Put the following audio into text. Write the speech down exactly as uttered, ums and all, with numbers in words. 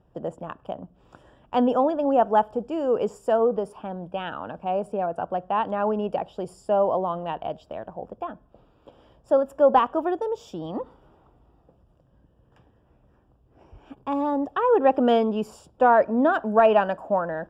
to this napkin. And the only thing we have left to do is sew this hem down, okay? See how it's up like that? Now we need to actually sew along that edge there to hold it down. So let's go back over to the machine. And I would recommend you start not right on a corner.